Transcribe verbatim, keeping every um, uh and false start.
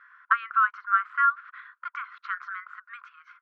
I invited myself, the deaf gentleman submitted.